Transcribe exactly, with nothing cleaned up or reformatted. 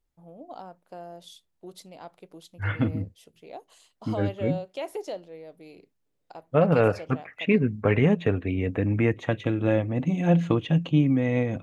हूँ आपका श- पूछने आपके पूछने के लिए शुक्रिया। और बिल्कुल। अ, कैसे चल रही है अभी? आपका कैसे बस चल रहा सब है आपका चीज दिन? बढ़िया चल रही है, दिन भी अच्छा चल रहा है। मैंने यार सोचा कि मैं